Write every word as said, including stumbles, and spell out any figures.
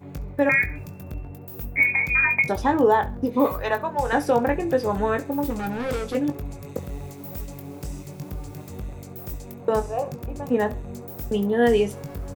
Pero empezó a saludar, tipo, era como una sombra que empezó a mover como su mano derecha. Entonces, imagínate, un niño de diez